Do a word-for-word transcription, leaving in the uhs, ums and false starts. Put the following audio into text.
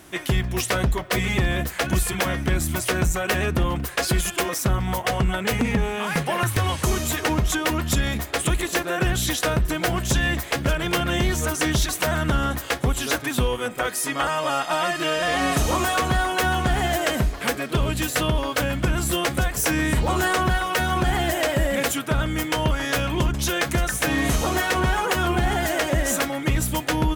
Εκεί που στα κοπίε, pustimo e pesme sve za redom, svi su to samo ona nije. Ona stalno uči, uči, uči, svojke će da reši šta te muči. Danima ne izlaziš iz stana, hoćeš da ti zovem taksi mala, ajde. Ole, ole, ole, ole, hajde dođi zovem brzo taksi. Ole, ole, ole, ole, neću da mi moje luče kasni. Ole, ole, ole, ole, samo mi smo budali.